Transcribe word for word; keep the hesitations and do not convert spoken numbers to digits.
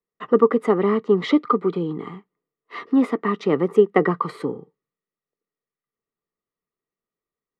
Lebo keď sa vrátim, všetko bude iné. Mne sa páčia veci tak, ako sú.